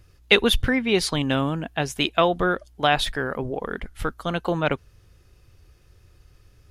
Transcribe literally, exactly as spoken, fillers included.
It was previously known as the Albert Lasker Award for Clinical Medical.